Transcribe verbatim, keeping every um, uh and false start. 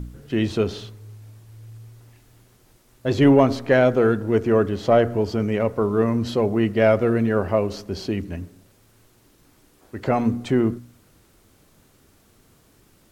Jesus, as you once gathered with your disciples in the upper room, so we gather in your house this evening. We come to